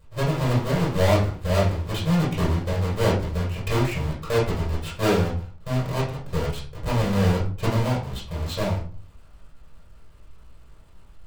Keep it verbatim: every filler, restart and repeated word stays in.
Over the very wide valley was indicated by the belt of vegetation that carpeted its square from the upper cliffs upon the north to the mountains on the south.